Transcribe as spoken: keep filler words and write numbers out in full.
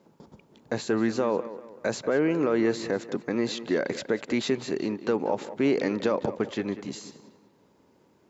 As a result, aspiring lawyers have to manage their expectations in terms of pay and job opportunities.